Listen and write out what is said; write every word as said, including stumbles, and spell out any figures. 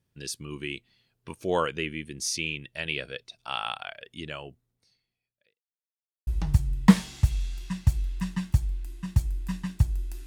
in this movie before they've even seen any of it. Uh, you know,